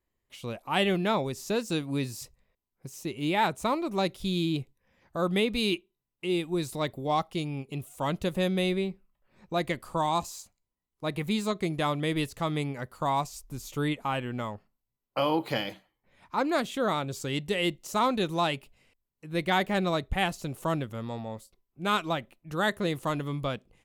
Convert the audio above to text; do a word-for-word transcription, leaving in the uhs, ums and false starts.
Actually, I don't know. It says it was, let's see. Yeah, it sounded like he, or maybe it was like walking in front of him, maybe. Like across. Like if he's looking down, maybe it's coming across the street. I don't know. Okay. I'm not sure, honestly. It, it sounded like the guy kind of like passed in front of him almost. Not like directly in front of him, but